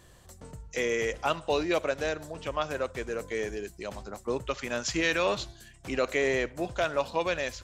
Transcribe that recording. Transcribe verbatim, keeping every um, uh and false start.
eh, han podido aprender mucho más de lo que, de lo que de, digamos, de los productos financieros, y lo que buscan los jóvenes